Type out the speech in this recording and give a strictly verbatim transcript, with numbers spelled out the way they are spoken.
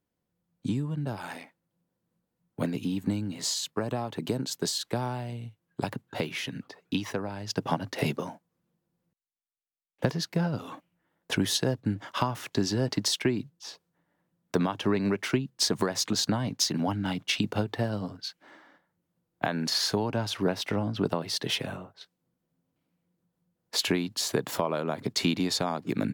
You and I, when the evening is spread out against the sky like a patient etherized upon a table. Let us go through certain half-deserted streets, the muttering retreats of restless nights in one-night cheap hotels, and sawdust restaurants with oyster shells. Streets that follow like a tedious argument